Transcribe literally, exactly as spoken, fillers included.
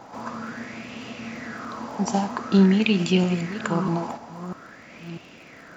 зак и мири делали говно